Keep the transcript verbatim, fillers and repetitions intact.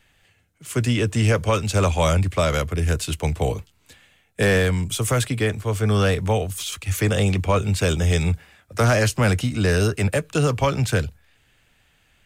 fordi at de her pollental er højere, end de plejer at være på det her tidspunkt på året. Øhm, så først gik jeg ind for at finde ud af, hvor finder jeg egentlig pollentallene henne. Og der har Astma Allergi lavet en app, der hedder Pollental.